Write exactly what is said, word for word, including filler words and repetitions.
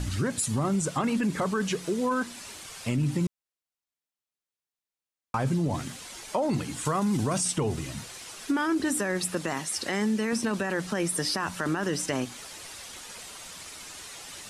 drips, runs, uneven coverage, or anything. Five and one. Only from Rust-Oleum. Mom deserves the best, and there's no better place to shop for Mother's Day